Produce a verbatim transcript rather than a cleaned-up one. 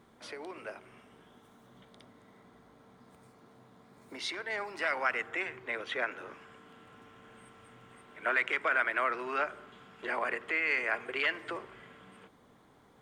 Segunda. Misiones es un jaguareté negociando. Que no le quepa la menor duda. Jaguareté hambriento.